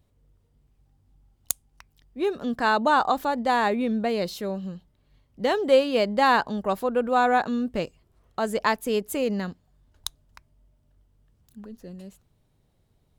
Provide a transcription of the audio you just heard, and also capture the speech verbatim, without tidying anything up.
Wim nkaabɔ a ɔfa da a wim bɛyɛ hyew ho. Dɛm da yi yɛ da a nkurɔfo dodoɔ ara mpɛ. Ɔdze atseetsee nam.